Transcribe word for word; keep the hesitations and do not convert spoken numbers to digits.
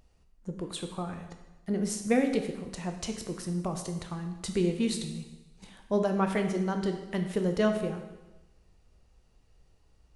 the books required, and it was very difficult to have textbooks embossed in time to be of use to me, although my friends in London and Philadelphia